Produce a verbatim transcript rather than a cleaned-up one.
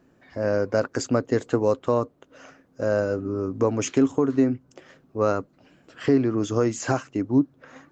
در قسمت ارتباطات با مشکل خوردیم و خیلی روزهای سختی بود